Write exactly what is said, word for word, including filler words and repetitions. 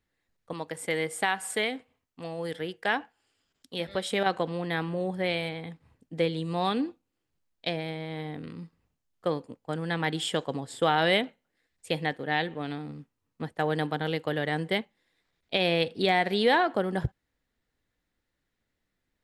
como que se deshace, muy rica. Y después lleva como una mousse de, de limón em, con, con un amarillo como suave. Si es natural, bueno, no está bueno ponerle colorante. Eh, y arriba con unos